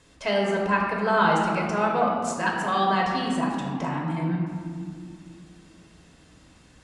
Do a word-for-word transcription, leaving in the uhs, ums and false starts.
Tells a pack of lies to get our votes, that's all that he's after, damn him.